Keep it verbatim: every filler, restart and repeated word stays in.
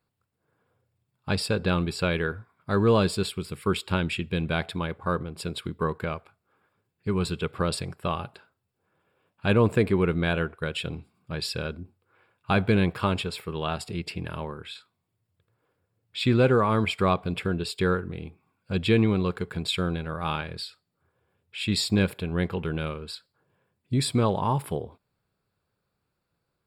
I sat down beside her. I realized this was the first time she'd been back to my apartment since we broke up. It was a depressing thought. "I don't think it would have mattered, Gretchen," I said. "I've been unconscious for the last eighteen hours. She let her arms drop and turned to stare at me, a genuine look of concern in her eyes. She sniffed and wrinkled her nose. "You smell awful."